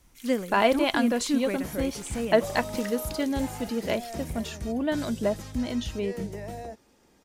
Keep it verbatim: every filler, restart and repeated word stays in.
Beide engagieren sich als Aktivistinnen für die Rechte von Schwulen und Lesben in Schweden.